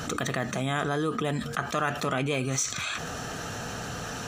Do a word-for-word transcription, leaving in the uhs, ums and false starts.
untuk kata-katanya, lalu kalian atur-atur aja ya guys.